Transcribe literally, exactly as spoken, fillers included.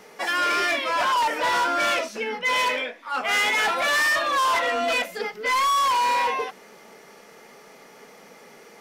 Because I miss you, baby, and I don't want to miss a thing.